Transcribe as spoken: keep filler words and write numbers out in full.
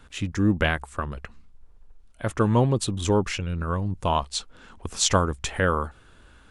she drew back from it. After a moment's absorption in her own thoughts, with a start of terror,